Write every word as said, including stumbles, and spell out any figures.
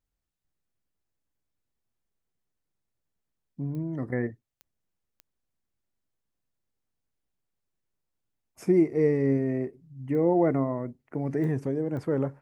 Mm, ok. Sí, eh, yo, bueno, como te dije, soy de Venezuela.